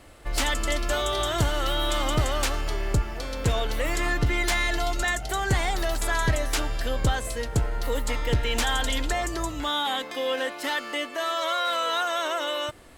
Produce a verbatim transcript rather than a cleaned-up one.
ਕੁਝ ਕਦੇ ਨਾਲ ਹੀ ਮੈਨੂੰ ਮਾਂ ਕੋਲ ਛੱਡ ਦੋ।